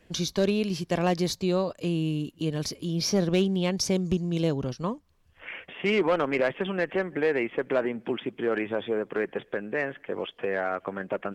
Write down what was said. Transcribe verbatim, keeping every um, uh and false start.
Un consistori licitarà la gestió i, i en el i servei n'hi ha cent vint mil euros, no? Sí, bueno, mira, este és un exemple d'aquest pla d'impuls i priorització de projectes pendents que vostè ha comentat